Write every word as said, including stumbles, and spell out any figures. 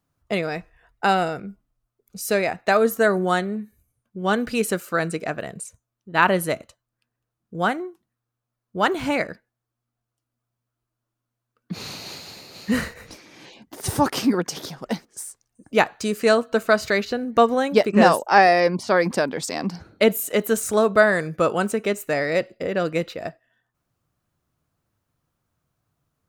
Anyway, um, so yeah, that was their one one piece of forensic evidence. That is it. One one hair. It's fucking ridiculous. Yeah, do you feel the frustration bubbling? Yeah, because no, I'm starting to understand. It's it's a slow burn, but once it gets there, it it'll get you.